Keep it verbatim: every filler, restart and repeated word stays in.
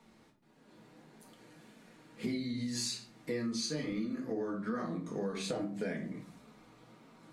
He's insane or drunk or something.